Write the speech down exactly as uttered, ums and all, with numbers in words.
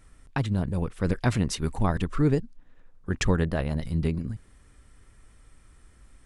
"I do not know what further evidence you require to prove it," retorted Diana indignantly.